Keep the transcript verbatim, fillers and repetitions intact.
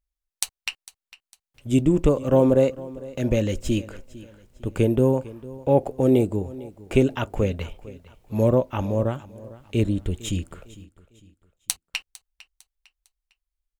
Ji duto romre e mbele chik, to kendo ok onego kel akwede moro amora e rito chik.